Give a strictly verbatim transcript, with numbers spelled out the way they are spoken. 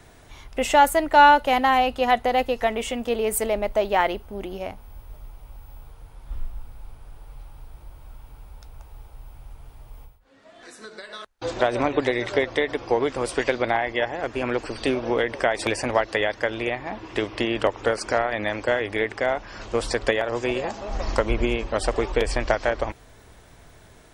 प्रशासन का कहना है कि हर तरह के कंडीशन के लिए जिले में तैयारी पूरी है। राजमहल को डेडिकेटेड कोविड हॉस्पिटल बनाया गया है। अभी हम लोग पचास बेड का आइसोलेशन वार्ड तैयार कर लिए हैं। ड्यूटी डॉक्टर्स का, एनएम का, ए ग्रेड का रोज से तैयार हो गई है। कभी भी ऐसा कोई पेशेंट आता है तो हम